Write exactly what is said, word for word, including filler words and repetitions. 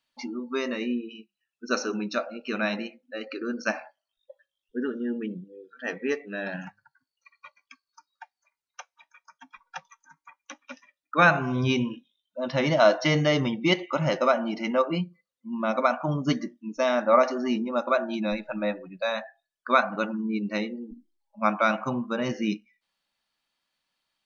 chữ V đấy, giả sử mình chọn những kiểu này đi, đây kiểu đơn giản. Ví dụ như mình có thể viết là các bạn nhìn thấy là ở trên đây mình viết, có thể các bạn nhìn thấy lỗi mà các bạn không dịch được ra đó là chữ gì, nhưng mà các bạn nhìn vào cái phần mềm của chúng ta, các bạn còn nhìn thấy hoàn toàn không vấn đề gì.